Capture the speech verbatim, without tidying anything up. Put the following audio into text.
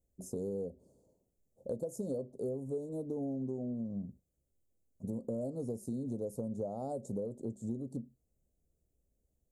Você... É que assim, eu, eu venho de um, de, um, de um anos, assim, direção de arte, daí eu, eu te digo que